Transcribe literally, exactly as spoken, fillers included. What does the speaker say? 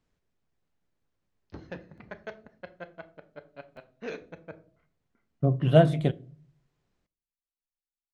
Çok güzel fikir.